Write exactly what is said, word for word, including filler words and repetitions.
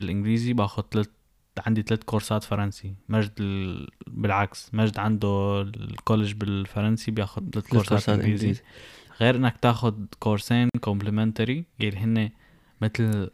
الانجليزي باخذ ثلاث عندي ثلاث كورسات فرنسي. مجد ال... بالعكس مجد عنده الكوليج بالفرنسي بياخذ ثلاث كورسات انجليزي، غير انك تاخذ كورسين كومبلمنتري اللي هن مثل